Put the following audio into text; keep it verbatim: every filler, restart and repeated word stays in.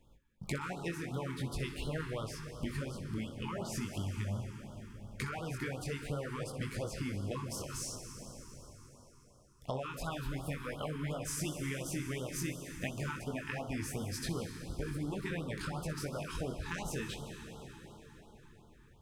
God isn't going to take care of us because we are seeking Him. God is going to take care of us because He loves us. A lot of times we think like, oh, we gotta seek, we gotta seek, we gotta seek, and God's going to add these things to it. But if we look at it in the context of that whole passage,